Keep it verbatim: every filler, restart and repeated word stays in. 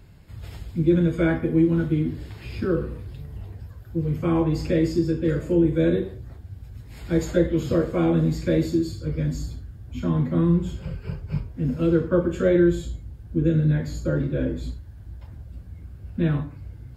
And given the fact that we want to be sure when we file these cases that they are fully vetted, I expect we'll start filing these cases against Sean Combs and other perpetrators within the next thirty days. Now,